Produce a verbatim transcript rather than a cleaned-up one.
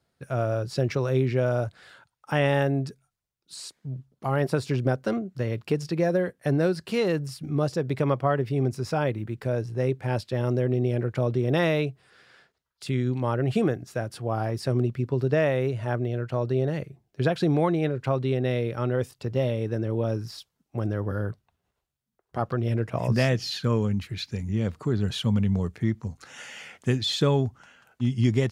uh, Central Asia. And our ancestors met them. They had kids together. And those kids must have become a part of human society because they passed down their Neanderthal D N A to modern humans. That's why so many people today have Neanderthal D N A. There's actually more Neanderthal D N A on Earth today than there was when there were proper Neanderthals. That's so interesting. Yeah, of course, there's so many more people. So you, you get